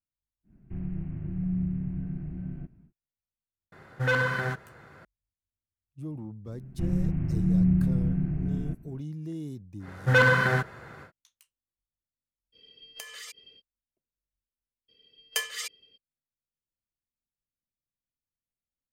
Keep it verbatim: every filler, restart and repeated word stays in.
Yorùbá jẹ́ ẹ̀yà kan ní orílẹ̀-èdè yìí.